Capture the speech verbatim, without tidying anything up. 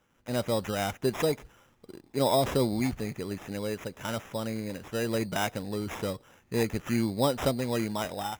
N F L draft. It's like, you know, also we think, at least anyway, it's like kind of funny and it's very laid back and loose. So like if you want something where you might laugh